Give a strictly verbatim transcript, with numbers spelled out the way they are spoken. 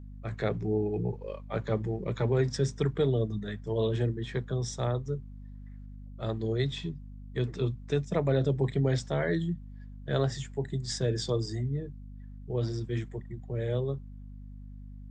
acabou, acabou, acabou a gente se atropelando, né? Então ela geralmente fica cansada à noite. Eu, eu tento trabalhar até um pouquinho mais tarde. Ela assiste um pouquinho de série sozinha, ou às vezes eu vejo um pouquinho com ela.